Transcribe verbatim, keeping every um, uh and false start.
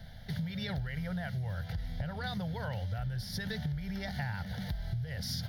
Media Radio Network and around the world on the Civic Media app. This